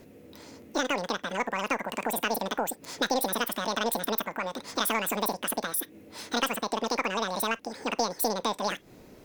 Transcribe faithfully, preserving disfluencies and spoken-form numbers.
Tilanne Tallinnan kevätpäivänä loppupuolella toukokuuta tuhatkuusisataaviisikymmentäkuusi nähtiin yksinäisen ratsastajan rientävän yksinäistä metsäpolkua myöten erässä lounassuohon vesilikkaassa pitäjässä. Hänen kasvonsa peittivät melkein kokonaan leväjäiseen lakkiin, jonka pieni, sininen töykkö liha